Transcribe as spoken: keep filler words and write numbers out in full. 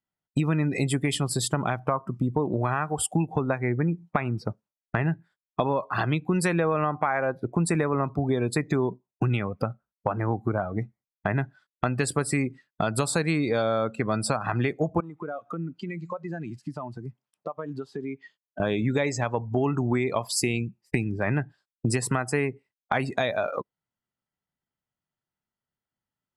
even in the educational system I have talk to people उहाँको school खोल्दाखेरि पनि पाइन्छ हैन अब हामी कुन चाहिँ लेभलमा पाएर कुन चाहिँ लेभलमा पुगेर चाहिँ त्यो हुने हो त भनेको कुरा हो कि हैन अनि त्यसपछि जसरी के भन्छ हामीले ओपनली कुरा किनकि कतिजना हिचकिचाउँछ कि तपाईले जसरी you guys have a bold way of saying things हैन जसमा चाहिँ आई आई